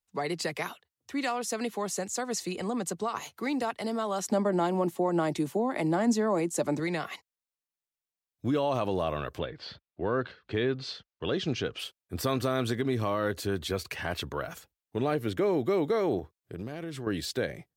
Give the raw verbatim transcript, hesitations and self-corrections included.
Right at checkout. three dollars and seventy-four cents service fee and limits apply. Green Dot N M L S number nine one four nine two four and nine zero eight seven three nine. We all have a lot on our plates. Work, kids, relationships. And sometimes it can be hard to just catch a breath. When life is go, go, go, it matters where you stay.